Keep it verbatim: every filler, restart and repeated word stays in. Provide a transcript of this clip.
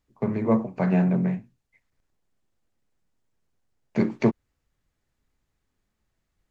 conmigo acompañándome. ¿Tú, tú